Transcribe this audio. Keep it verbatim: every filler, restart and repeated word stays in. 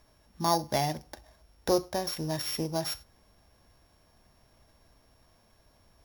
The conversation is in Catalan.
m'ha obert totes les seves